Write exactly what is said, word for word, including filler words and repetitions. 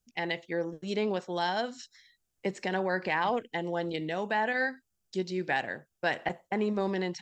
And if you're leading with love, it's going to work out. And when you know better, you do better. But at any moment in